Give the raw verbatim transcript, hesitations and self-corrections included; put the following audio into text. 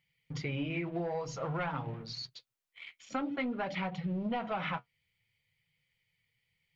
was aroused, something that had never happened.